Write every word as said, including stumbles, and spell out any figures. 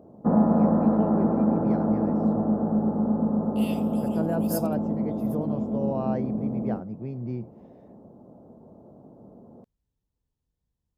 Le altre palazzine che ci sono sto ai primi piani, quindi